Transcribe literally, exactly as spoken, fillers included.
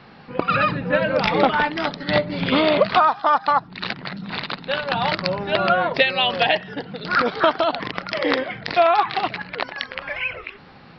I'm not ready. Turn around. Turn around. Turn around back.